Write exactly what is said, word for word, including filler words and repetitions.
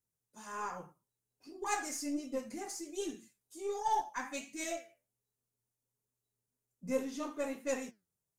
par trois décennies de guerre civile qui ont affecté des régions périphériques.